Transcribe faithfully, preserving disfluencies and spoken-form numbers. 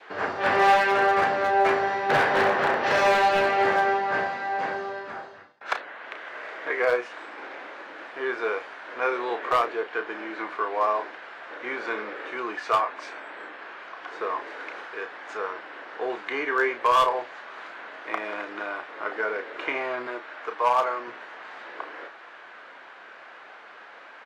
Hey guys, here's a, another little project I've been using for a while, using Julie socks. So it's an old Gatorade bottle, and uh, I've got a can at the bottom